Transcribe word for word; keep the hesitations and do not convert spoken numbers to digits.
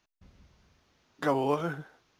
Acabou.